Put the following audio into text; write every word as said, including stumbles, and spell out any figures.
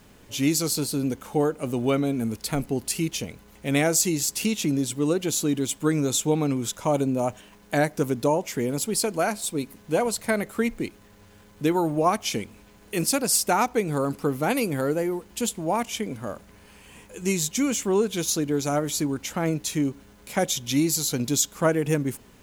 Jesus is in the court of the women in the temple teaching. And as he's teaching, these religious leaders bring this woman who's caught in the act of adultery. And as we said last week, that was kind of creepy. They were watching. Instead of stopping her and preventing her, they were just watching her. These Jewish religious leaders obviously were trying to catch Jesus and discredit him.